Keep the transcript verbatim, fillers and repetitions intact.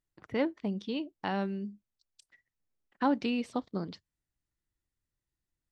Thank you. Um, how do you soft launch?